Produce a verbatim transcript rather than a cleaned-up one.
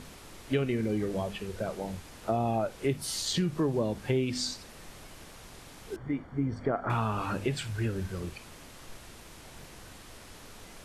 You don't even know you're watching it that long. Uh, it's super well paced. The, these guys, ah, it's really, really good.